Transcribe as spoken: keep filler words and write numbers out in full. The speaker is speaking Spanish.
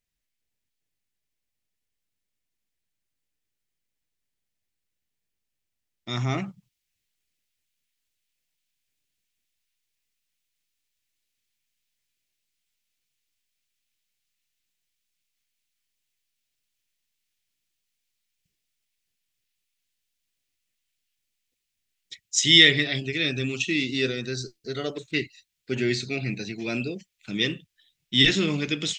Ajá. Sí, hay, gen- hay gente que le vende mucho y, y de repente es, es raro porque pues yo he visto como gente así jugando también. Y eso, son gente pues